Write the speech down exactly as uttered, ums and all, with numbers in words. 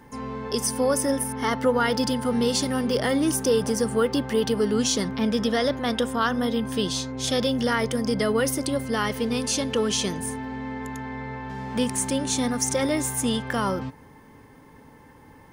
Its fossils have provided information on the early stages of vertebrate evolution and the development of our marine fish, shedding light on the diversity of life in ancient oceans. The extinction of Steller's sea cow.